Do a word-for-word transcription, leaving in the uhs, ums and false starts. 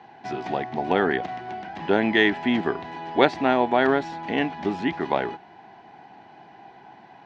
like malaria, dengue fever, West Nile virus, and the Zika virus.